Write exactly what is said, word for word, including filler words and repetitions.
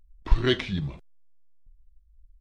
Prekým.